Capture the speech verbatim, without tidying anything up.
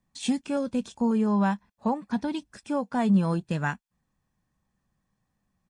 宗教的効用は、本カトリック教会においては、